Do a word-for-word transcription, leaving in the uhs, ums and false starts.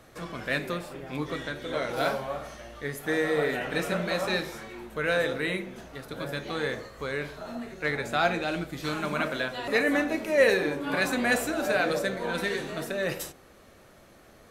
Contentos, muy contentos la verdad. Este, trece meses fuera del ring y estoy contento de poder regresar y darle a mi afición una buena pelea. Ten en mente que trece meses, o sea, no sé, no sé, no sé.